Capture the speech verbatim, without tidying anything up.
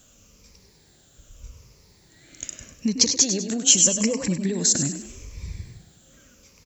На черте ебучий, заглохни блесны.